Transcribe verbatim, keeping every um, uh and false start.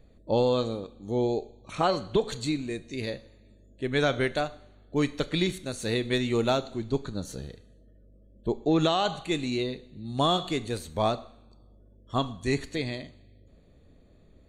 और वो हर दुख झील लेती है कि मेरा बेटा कोई तकलीफ़ न सहे, मेरी औलाद कोई दुख न सहे। तो औलाद के लिए माँ के जज्बात हम देखते हैं